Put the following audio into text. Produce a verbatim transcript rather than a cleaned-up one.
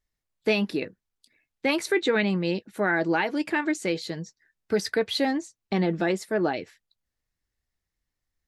Thank you. Thanks for joining me for our lively conversations, prescriptions, and advice for life.